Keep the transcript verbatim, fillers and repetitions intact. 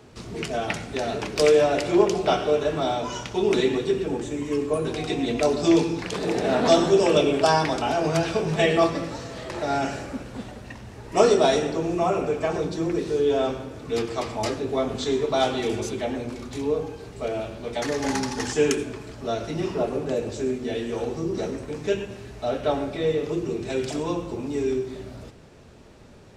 Dạ, dạ, tôi Chúa cũng đặt tôi để mà huấn luyện và giúp cho một sư Dương có được cái kinh nghiệm đau thương. À, tên của tôi là người ta mà nãy ông, ông hay nói. À, nói như vậy tôi muốn nói là tôi cảm ơn Chúa vì tôi uh, được học hỏi từ qua mục sư có ba điều mà tôi cảm ơn Chúa và, và cảm ơn mục sư. Là thứ nhất là vấn đề mục sư dạy dỗ, hướng dẫn, khuyến khích ở trong cái bước đường theo Chúa cũng như